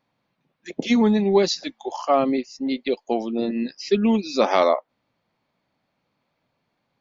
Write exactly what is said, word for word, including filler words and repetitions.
Deg yiwen n wass deg uxxam i ten-id-iqublen, tlul Zahra.